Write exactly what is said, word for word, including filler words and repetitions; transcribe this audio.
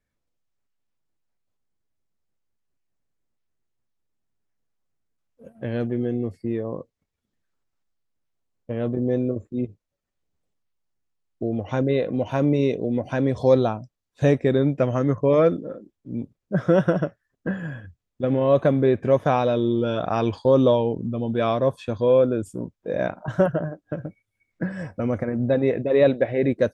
غبي منه فيه اه. غبي منه فيه. ومحامي محامي ومحامي خلع. فاكر انت محامي خلع؟ لما هو كان بيترافع على ال... على الخلع ده ما بيعرفش خالص وبتاع. لما كانت داليا داليا البحيري كانت